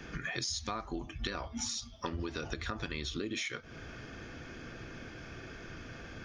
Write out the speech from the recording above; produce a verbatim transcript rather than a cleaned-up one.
has sparkled doubts on whether the company's leadership